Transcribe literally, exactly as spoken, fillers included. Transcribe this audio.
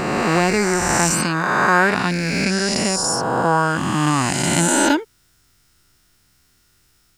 whether you're pressing hard on your fingertips or not. And some